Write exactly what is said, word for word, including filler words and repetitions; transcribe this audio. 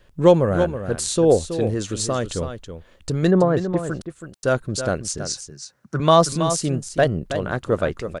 Romeran had sought in his recital to minimize different circumstances. The Marsden seemed bent on aggravating